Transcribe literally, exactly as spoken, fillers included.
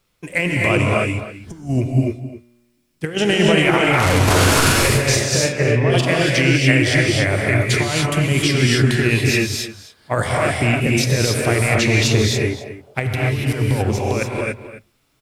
anybody who, there isn't anybody out there that has as much energy as you have in trying to make sure your kids are happy instead of financially stable. I do believe they're both, but